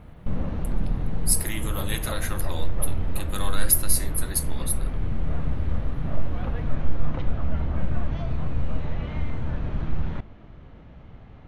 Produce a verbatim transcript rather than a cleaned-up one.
Scrive una lettera a Charlotte, che però resta senza risposta.